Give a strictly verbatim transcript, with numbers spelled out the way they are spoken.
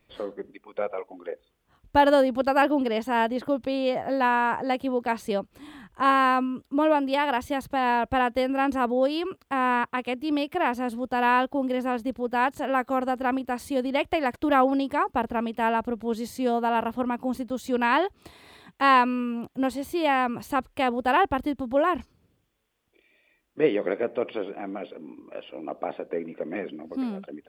soc diputat al Congrés. Perdó, diputat al Congrés, uh, disculpi l'equivocació. Uh, molt bon dia, gràcies per, per atendre'ns avui. Uh, aquest dimecres es votarà al Congrés dels Diputats l'acord de tramitació directa i lectura única per tramitar la proposició de la reforma constitucional. Um, no sé si um, sap què votarà el Partit Popular. Bé, jo crec que tots hem, és una passa tècnica més, no? Perquè mm. la tramitació